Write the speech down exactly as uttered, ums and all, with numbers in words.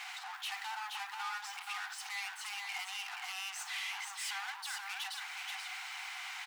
Or check out our webinars if you're experiencing any of these concerns or if you just